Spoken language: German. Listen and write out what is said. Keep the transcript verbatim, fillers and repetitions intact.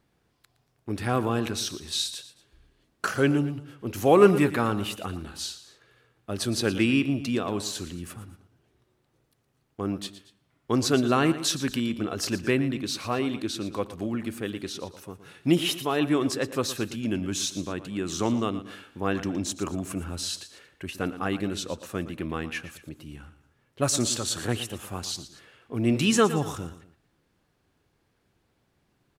Und Herr, weil das so ist, können und wollen wir gar nicht anders, als unser Leben dir auszuliefern und unseren Leib zu begeben als lebendiges, heiliges und Gott wohlgefälliges Opfer. Nicht, weil wir uns etwas verdienen müssten bei dir, sondern weil du uns berufen hast durch dein eigenes Opfer in die Gemeinschaft mit dir. Lass uns das Recht erfassen und in dieser Woche